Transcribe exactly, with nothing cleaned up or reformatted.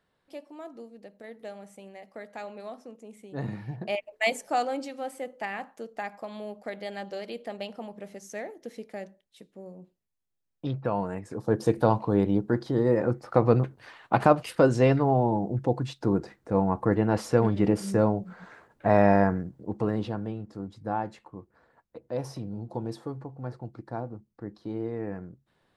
Fiquei com uma dúvida, perdão, assim, né? Cortar o meu assunto em si. É, na escola onde você tá, tu tá como coordenador e também como professor? Tu fica, tipo. Então, né, eu falei pra você que tá uma correria, porque eu tô acabando, acabo te fazendo um pouco de tudo. Então, a coordenação, a direção, Hum. é, o planejamento didático. É é assim, no começo foi um pouco mais complicado, porque